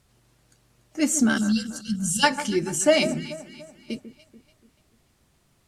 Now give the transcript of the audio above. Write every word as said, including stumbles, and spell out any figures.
This man looks exactly the same. It